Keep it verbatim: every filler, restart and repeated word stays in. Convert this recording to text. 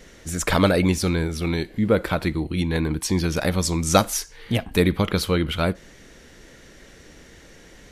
das kann man eigentlich so eine so eine Überkategorie nennen, beziehungsweise einfach so ein Satz, ja. der die Podcast-Folge beschreibt.